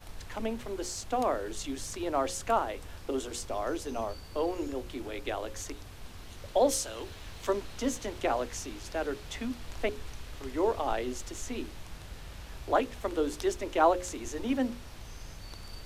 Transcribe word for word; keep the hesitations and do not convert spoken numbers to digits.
coming from the stars you see in our sky. Those are stars in our own Milky Way galaxy. Also, from distant galaxies that are too faint for your eyes to see. Light from those distant galaxies, and even